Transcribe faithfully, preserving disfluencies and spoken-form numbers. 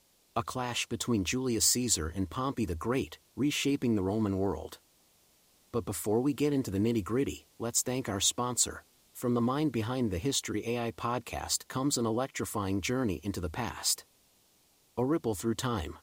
A clash between Julius Caesar and Pompey the Great, reshaping the Roman world. But before we get into the nitty-gritty, let's thank our sponsor. From the mind behind the History A I podcast comes an electrifying journey into the past. A ripple through time.